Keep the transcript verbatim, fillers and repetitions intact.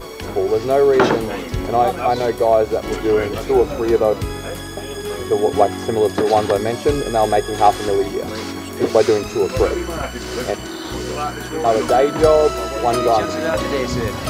There's no reason, and I, I know guys that were doing two or three of those, the, like similar to the ones I mentioned, and they were making half a million a year just by doing two or three. And another day job, one guy.